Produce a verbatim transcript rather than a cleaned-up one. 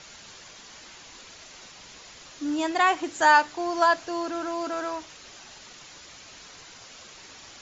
Мне нравится акула туруруру.